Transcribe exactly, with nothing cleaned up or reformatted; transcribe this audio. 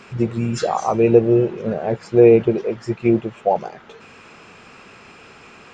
Degrees are available in an accelerated executive format.